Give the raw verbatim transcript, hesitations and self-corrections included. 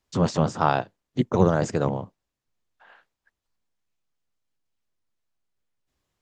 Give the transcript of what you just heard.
します、します。はい。行ったことないですけども。